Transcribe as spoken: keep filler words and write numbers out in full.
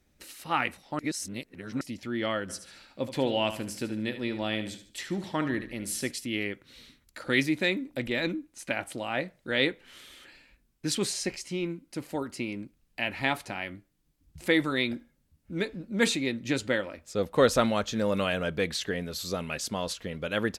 five hundred. There's sixty-three yards of total offense to the Nittany Lions, two hundred sixty-eight. Crazy thing, again, stats lie, right? This was sixteen to fourteen at halftime, favoring Mi- Michigan just barely. So, of course, I'm watching Illinois on my big screen. This was on my small screen. But every